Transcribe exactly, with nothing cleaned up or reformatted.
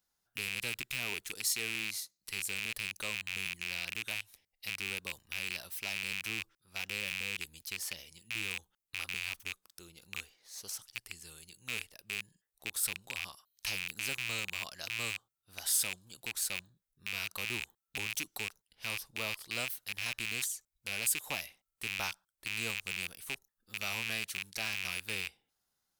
Đến với tập tiếp theo của chuỗi series Thế giới người thành công, mình là Đức Anh, Andrew bay bổng hay là Flying Andrew, và đây là nơi để mình chia sẻ những điều mà mình học được từ những người xuất sắc nhất thế giới, những người đã biến cuộc sống của họ thành những giấc mơ mà họ đã mơ và sống những cuộc sống mà có đủ bốn trụ cột health, wealth, love and happiness, đó là sức khỏe, tiền bạc, tình yêu và niềm hạnh phúc. Và hôm nay chúng ta nói về